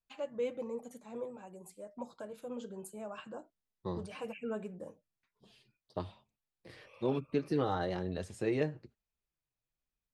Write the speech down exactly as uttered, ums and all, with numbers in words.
لك باب ان انت تتعامل مع جنسيات مختلفة، مش جنسية واحدة. اه ودي حاجة حلوة جدا. صح. هو مشكلتي مع يعني الأساسية